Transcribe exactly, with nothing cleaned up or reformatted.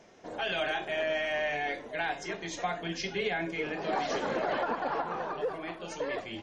Allora, eh, grazie, ti spacco il C D e anche il lettore di C D. Lo prometto su miei figli.